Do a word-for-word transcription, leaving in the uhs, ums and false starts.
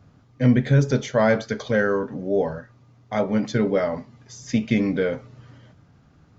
And because the tribes declared war, I went to the well, seeking the